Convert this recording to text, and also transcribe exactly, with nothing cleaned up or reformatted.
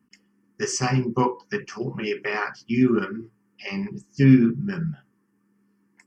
the same book that taught me about Urim and Thummim.